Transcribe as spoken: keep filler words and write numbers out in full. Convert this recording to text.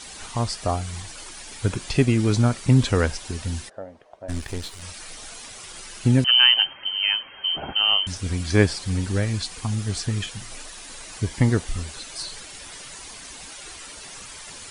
hostile, or that Tibby was not interested in current plantations. He never that exist in the greyest conversation, the finger posts.